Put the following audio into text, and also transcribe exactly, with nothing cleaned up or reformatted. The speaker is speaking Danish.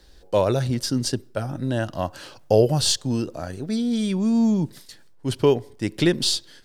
boller hele tiden til børnene, og overskud, og wii, woo. Husk på, det er glims,